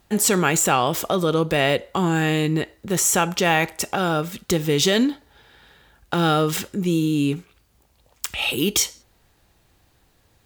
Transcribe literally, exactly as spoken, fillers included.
censor myself a little bit on the subject of division, of the hate